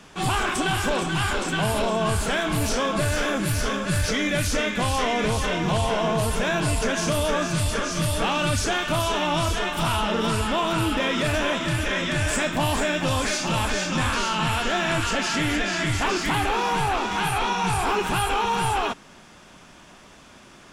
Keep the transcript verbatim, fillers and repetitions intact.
پرت نکن آسم شده شیر شکار و حاضر که شد برا شکار فرمانده سپاه دشمن نعره کشید الفرار الفرار